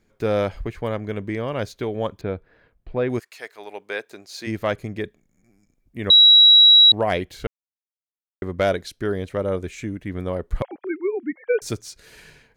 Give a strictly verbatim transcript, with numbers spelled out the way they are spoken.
uh, which one I'm going to be on. I still want to play with Kick a little bit and see if I can get, you know, right. So I have a bad experience right out of the chute, even though I probably will, because it's